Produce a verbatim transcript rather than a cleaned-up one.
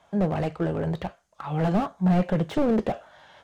அந்த வலைக்குள்ள விழுந்துட்டான். அவ்வளவுதான், மயக்கடிச்சு விழுந்துட்டான்.